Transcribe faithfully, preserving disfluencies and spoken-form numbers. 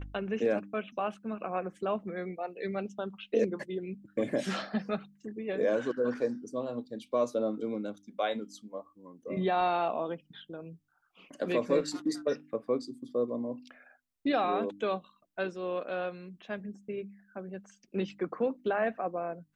An sich ja. hat es voll Spaß gemacht, aber das Laufen irgendwann, irgendwann ist man einfach stehen geblieben. Das war einfach zu viel. Ja, es macht, kein, macht einfach keinen Spaß, wenn dann irgendwann einfach die Beine zumachen. Und dann ja, auch richtig schlimm. Ja, verfolgst, du Fußball, verfolgst du Fußball aber noch? Ja, so. Doch. Also ähm, Champions League habe ich jetzt nicht geguckt live, aber